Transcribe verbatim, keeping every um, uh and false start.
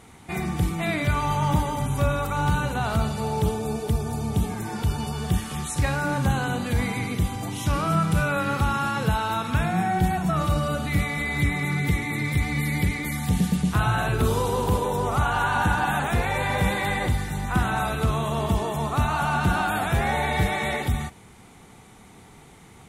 Et on fera l'amour jusqu'à la nuit. On chantera la mélodie. Aloha, hey, aloha, hey.